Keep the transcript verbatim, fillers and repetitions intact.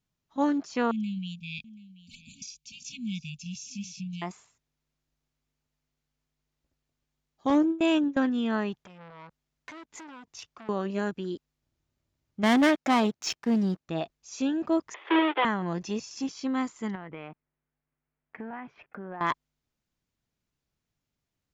本庁のみでしちじまで実施します。本年度においては、勝野地区及びななかい地区にて申告相談を実施しますので、詳しくは